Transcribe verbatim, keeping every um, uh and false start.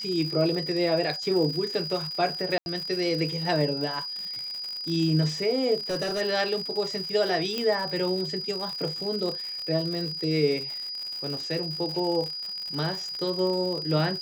y probablemente debe haber archivo oculto en todas partes realmente de, de que es la verdad. Y no sé, tratar de darle un poco de sentido a la vida, pero un sentido más profundo, realmente conocer un poco más todo lo ancho